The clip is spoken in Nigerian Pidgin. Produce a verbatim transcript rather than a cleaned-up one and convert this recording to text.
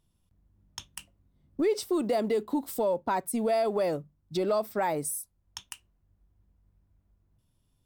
which food dem dey cook for party well well jollof rice